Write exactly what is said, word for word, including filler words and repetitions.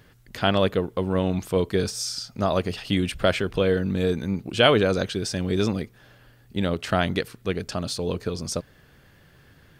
kind of like a, a roam focus, not like a huge pressure player in mid. And Xiao Weijia is actually the same way. He doesn't like, you know, try and get like a ton of solo kills and stuff.